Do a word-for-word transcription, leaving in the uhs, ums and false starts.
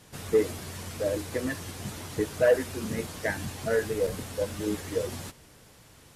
Bain, the alchemist, decided to make camp earlier than usual.